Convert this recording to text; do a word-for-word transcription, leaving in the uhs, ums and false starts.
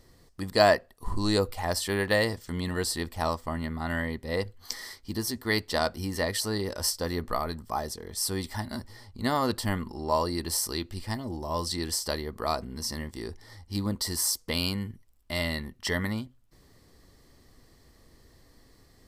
We've got Julio Castro today from University of California, Monterey Bay. He does a great job. He's actually a study abroad advisor. So he kind of, you know how the term lull you to sleep? He kind of lulls you to study abroad in this interview. He went to Spain and Germany.